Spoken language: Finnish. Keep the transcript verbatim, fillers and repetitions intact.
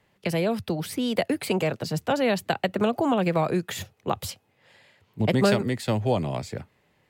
Ja se johtuu siitä yksinkertaisesta asiasta, että meillä on kummallakin vaan yksi lapsi. Mutta miksi, on, miksi se on huono asia?